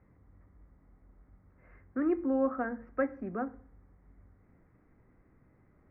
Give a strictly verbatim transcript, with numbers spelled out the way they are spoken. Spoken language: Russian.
ну неплохо спасибо